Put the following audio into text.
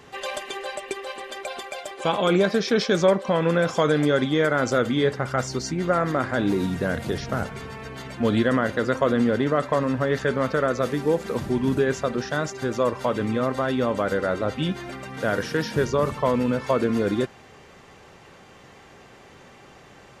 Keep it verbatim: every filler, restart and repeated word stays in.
فعالیت شش هزار کانون خادمیاری رضوی تخصصی و محله‌ای در کشور. مدیر مرکز خادمیاری و کانون‌های خدمات رضوی گفت حدود صد و شصت هزار خادمیار و یاور رضوی در شش هزار کانون خادمیاری